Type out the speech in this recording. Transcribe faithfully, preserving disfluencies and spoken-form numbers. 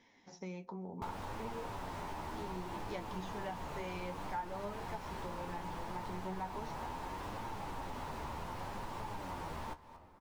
hace como más frío y, y aquí suele hacer calor casi todo el año, más en la costa.